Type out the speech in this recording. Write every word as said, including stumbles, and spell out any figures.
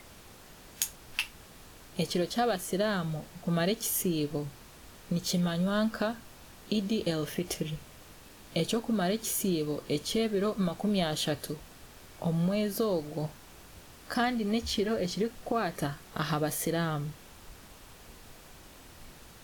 Ekiro ky'abasiraamu kumara ekisiibo nikimanywa nka Eid el-Fitr, ekyokumara ekisiibo eky'ebiro makumi ashatu omu mwezi ogwo, kandi n'ekiro ekirikukwata aha basiraamu.